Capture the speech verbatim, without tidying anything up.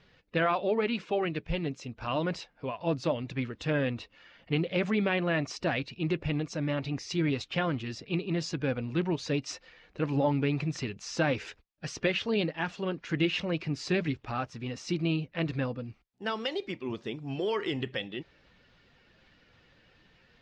There are already four independents in Parliament who are odds-on to be returned, and in every mainland state, independents are mounting serious challenges in inner suburban Liberal seats that have long been considered safe, especially in affluent, traditionally conservative parts of inner Sydney and Melbourne. Now, many people would think more independent